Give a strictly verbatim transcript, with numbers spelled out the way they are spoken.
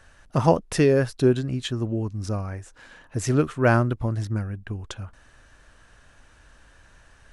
A hot tear stood in each of the warden's eyes as he looked round upon his married daughter.